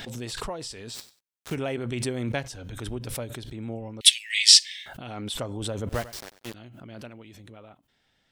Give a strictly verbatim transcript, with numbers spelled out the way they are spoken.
of this crisis, could Labour be doing better? Because would the focus be more on the Tories' um, struggles over Brexit? You know, I mean, I don't know what you think about that.